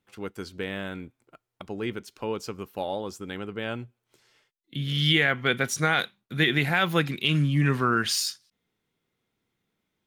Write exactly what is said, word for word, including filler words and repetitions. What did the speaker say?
with this band. I believe it's Poets of the Fall is the name of the band. Yeah, but that's not... They, they have like an in-universe